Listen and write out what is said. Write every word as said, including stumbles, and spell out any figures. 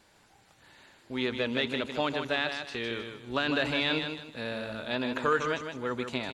We have been making a point of that to lend a hand uh, and encouragement where we can.